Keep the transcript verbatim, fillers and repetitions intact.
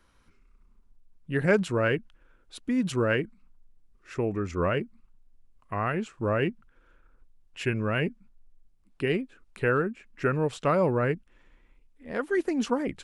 Your head's right, speed's right, shoulders right, eyes right, chin right, gait, carriage, general style right. Everything's right.